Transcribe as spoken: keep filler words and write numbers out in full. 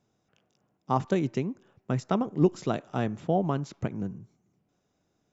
after eating my stomach looks like I am four months pregnant